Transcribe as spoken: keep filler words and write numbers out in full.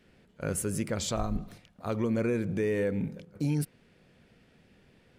să zic așa, aglomerări de insule